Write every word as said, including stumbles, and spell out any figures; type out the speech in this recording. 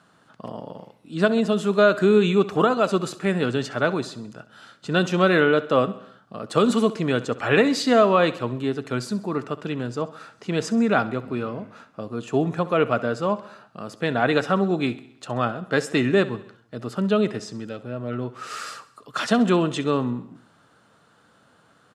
어, 이상인 선수가 그 이후 돌아가서도 스페인에 여전히 잘하고 있습니다. 지난 주말에 열렸던 어, 전 소속팀이었죠. 발렌시아와의 경기에서 결승골을 터뜨리면서 팀의 승리를 안겼고요. 어, 그 좋은 평가를 받아서 어, 스페인 라리가 사무국이 정한 베스트 십일에도 선정이 됐습니다. 그야말로 가장 좋은 지금